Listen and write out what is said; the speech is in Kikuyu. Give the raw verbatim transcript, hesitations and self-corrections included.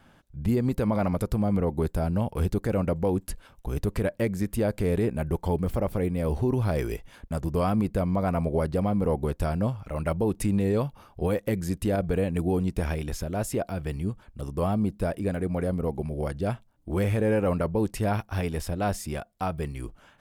Thiĩ mita magana matatũ ma mĩrongo ĩtano ũhĩtũke roundabout kũhĩtũkĩra exit ya kerĩ na ndũkaume barabara-inĩ ya Uhuru Highway, na thutha wa mita magana mũgwanja ma mĩrongo ĩtano roundabout-inĩ ĩyo woe exit ya mbere nĩguo ũnyite Haile Selassie Avenue, na thutha wa mita igana rĩmwe rĩa mĩrongo mũgwanja weherere roundabout ya Haile Selassie Avenue.